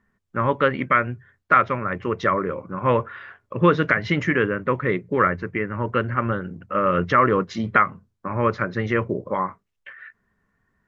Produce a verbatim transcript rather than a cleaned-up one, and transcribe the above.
然后跟一般大众来做交流，然后或者是感兴趣的人都可以过来这边，然后跟他们呃交流激荡，然后产生一些火花。